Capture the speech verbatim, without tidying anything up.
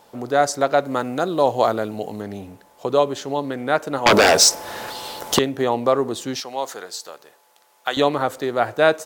فرموده است لقد من الله علی المؤمنین، خدا به شما منت نهاده است که این پیامبر رو به سوی شما فرستاده. ایام هفته وحدت